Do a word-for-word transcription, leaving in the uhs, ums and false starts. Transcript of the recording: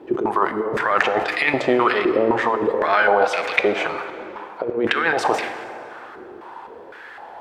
to convert your project into an Android or iOS application. I will be doing this with you.